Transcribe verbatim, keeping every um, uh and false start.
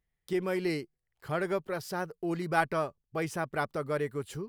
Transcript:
के मैले खढ्ग प्रसाद ओलीबाट पैसा प्राप्त गरेको छु?